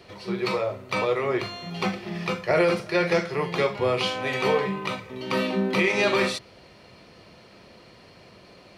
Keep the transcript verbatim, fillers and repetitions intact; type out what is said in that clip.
Судьба порой коротка, как рукопашный бой, и небо